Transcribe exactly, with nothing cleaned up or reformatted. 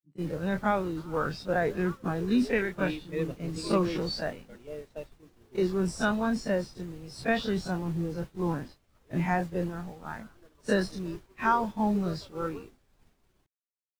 Yeah, that probably is worse. But I, my least favorite question in social setting is when someone says to me, especially someone who is affluent and has been their whole life, says to me, "How homeless were you?"